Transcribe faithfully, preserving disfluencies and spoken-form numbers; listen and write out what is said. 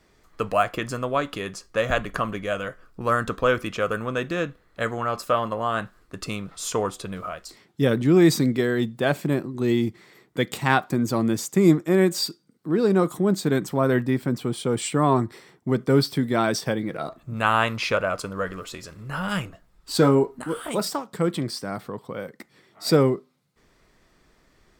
The black kids and the white kids, they had to come together, learn to play with each other. And when they did, everyone else fell in the line. The team soars to new heights. Yeah, Julius and Gary definitely the captains on this team. And it's really no coincidence why their defense was so strong with those two guys heading it up. Nine shutouts in the regular season. Nine. So Nine. let's talk coaching staff real quick. So